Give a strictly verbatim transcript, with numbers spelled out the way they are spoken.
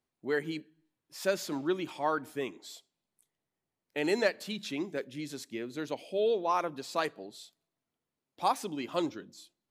where he says some really hard things. And in that teaching that Jesus gives, there's a whole lot of disciples, possibly hundreds,